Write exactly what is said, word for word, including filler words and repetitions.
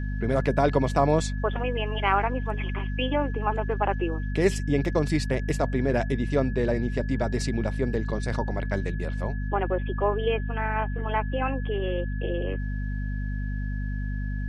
Primero, ¿qué tal? ¿Cómo estamos? Pues muy bien, mira, ahora mismo en el castillo ultimando preparativos. ¿Qué es y en qué consiste esta primera edición de la iniciativa de simulación del Consejo Comarcal del Bierzo? Bueno, pues Sicovi es una simulación que... Eh,